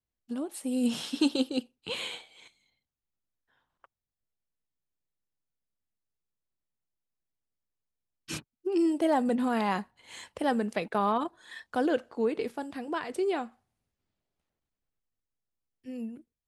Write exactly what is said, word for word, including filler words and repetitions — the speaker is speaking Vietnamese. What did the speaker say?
Lốt xì. Thế là mình hòa à? Thế là mình phải có có lượt cuối để phân thắng bại chứ nhở? Ừ,